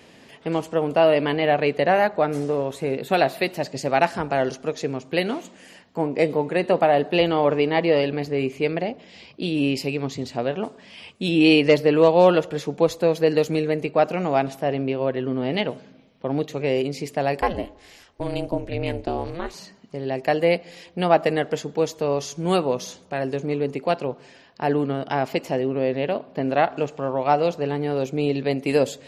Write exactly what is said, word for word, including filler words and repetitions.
Hemos preguntado de manera reiterada cuándo se, son las fechas que se barajan para los próximos plenos, con, en concreto para el pleno ordinario del mes de diciembre, y seguimos sin saberlo. Y, desde luego, los presupuestos del dos mil veinticuatro no van a estar en vigor el uno de enero, por mucho que insista el alcalde. Un incumplimiento más. El alcalde no va a tener presupuestos nuevos para el dos mil veinticuatro al uno, a fecha de uno de enero, tendrá los prorrogados del año dos mil veintidós.